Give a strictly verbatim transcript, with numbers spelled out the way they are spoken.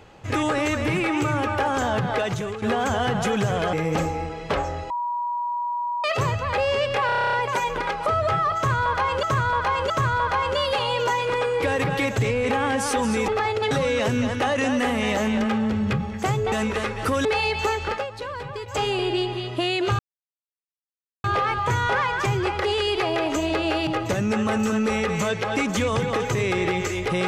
तू भी माता का झूला झूलाए। करके तेरा सुमिरन ले अंतर नयन खुल में भक्ति ज्योत तेरी हे माता जलती रहे। तन मन में भक्ति ज्योत तेरी हे